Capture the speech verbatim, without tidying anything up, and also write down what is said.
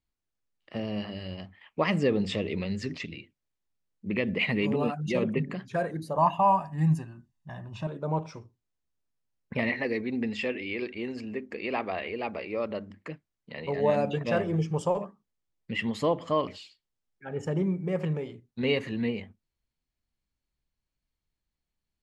آه واحد زي بن شرقي ما ينزلش ليه؟ بجد احنا جايبينه هو بن يقعد شرقي بن دكه. شرقي بصراحه ينزل، يعني بن شرقي ده ماتشه. يعني احنا جايبين بن شرقي يل- ينزل دكه، يلعب على- يلعب يقعد على الدكه. يعني انا هو مش بن شرقي فاهم. مش مصاب، مش مصاب خالص. يعني سليم مية في المية. مية في المية.